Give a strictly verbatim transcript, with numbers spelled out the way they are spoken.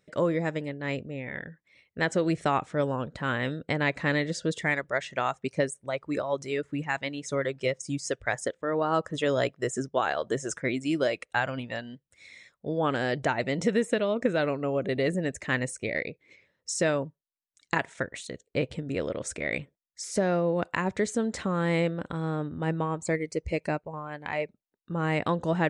oh, you're having a nightmare. And that's what we thought for a long time. And I kind of just was trying to brush it off because like we all do, if we have any sort of gifts, you suppress it for a while because you're like, this is wild. This is crazy. Like, I don't even want to dive into this at all because I don't know what it is. And it's kind of scary. So at first, it, it can be a little scary. So after some time, um, my mom started to pick up on, I my uncle had